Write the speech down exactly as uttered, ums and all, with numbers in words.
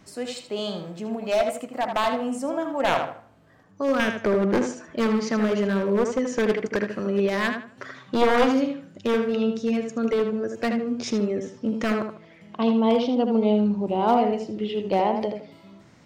pessoas têm de mulheres que trabalham em zona rural? Olá a todos, eu me chamo Edna Lúcia, sou agricultora familiar e hoje eu vim aqui responder algumas perguntinhas. Então, a imagem da mulher rural ela é subjugada